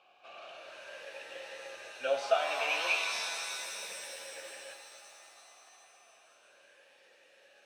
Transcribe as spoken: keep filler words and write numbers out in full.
No sign of any leaks.